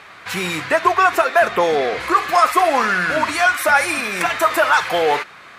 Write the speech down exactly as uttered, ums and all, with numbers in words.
de Douglas Alberto, Grupo Azul, Uriel Said, Cancha Cerraco.